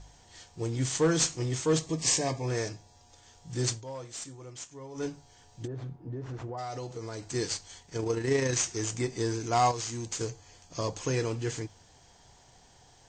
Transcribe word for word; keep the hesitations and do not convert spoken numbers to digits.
When you first when you first put the sample in, this ball, you see what I'm scrolling? This this is wide open like this, and what it is is get it allows you to uh, play it on different